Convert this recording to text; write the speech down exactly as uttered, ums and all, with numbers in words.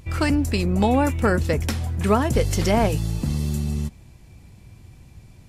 Couldn't be more perfect. Drive it today.